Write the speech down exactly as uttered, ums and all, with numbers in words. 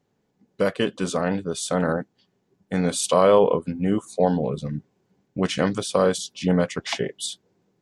Beckett designed the center in the style of New Formalism, which emphasized geometric shapes.